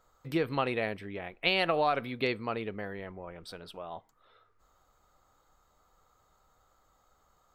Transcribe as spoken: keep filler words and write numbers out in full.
give money to Andrew Yang. And a lot of you gave money to Marianne Williamson as well.